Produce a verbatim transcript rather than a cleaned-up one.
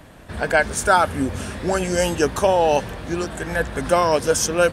I got to stop you. When you're in your car, you're looking at the guards, that's celebrity.